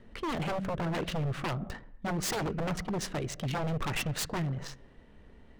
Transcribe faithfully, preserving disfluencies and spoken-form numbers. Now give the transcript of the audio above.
Looking at him from directly in front, you will see that the muscular's face gives you an impression of squareness.